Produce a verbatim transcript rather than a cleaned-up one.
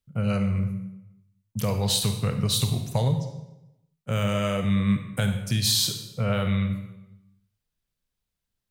Um, dat, was toch, dat is toch opvallend. Um, en het is... Um,